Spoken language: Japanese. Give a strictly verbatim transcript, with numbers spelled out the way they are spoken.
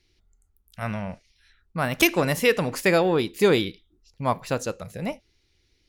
あの、まあね、結構ね、生徒も癖が多い、強い、まあ、人たちだったんですよね。